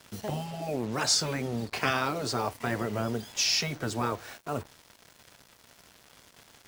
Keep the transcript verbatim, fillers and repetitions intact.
Oh, rustling cows, our favourite moment. Sheep as well.